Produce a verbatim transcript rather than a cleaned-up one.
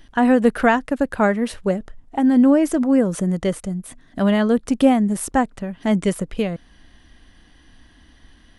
I heard the crack of a carter's whip and the noise of wheels in the distance, and when I looked again the spectre had disappeared.